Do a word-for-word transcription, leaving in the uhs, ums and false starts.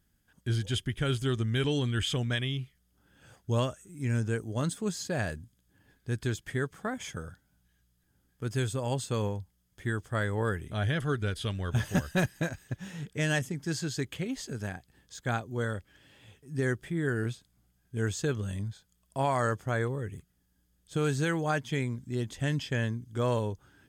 Is it just because they're the middle and there's so many? Well, you know, that once was said that there's peer pressure, but there's also peer priority. I have heard that somewhere before. And I think this is a case of that, Scott, where their peers, their siblings, are a priority. So as they're watching the attention go